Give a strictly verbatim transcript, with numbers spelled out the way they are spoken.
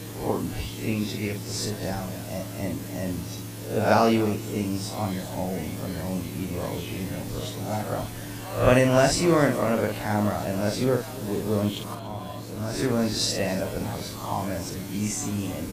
important thing to be able to sit down and, and, and evaluate things on your own, from your own ideology and your own personal background. But unless you are in front of a camera, unless you are willing to comment, unless you're willing to stand up and have comments and be seen and